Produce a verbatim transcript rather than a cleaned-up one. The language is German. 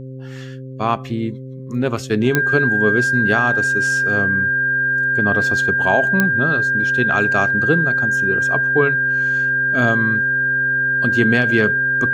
Wapi, ne, was wir nehmen können, wo wir wissen, ja, das ist ähm, genau das, was wir brauchen. Ne? Das, die stehen alle Daten drin, da kannst du dir das abholen. Ähm, und je mehr wir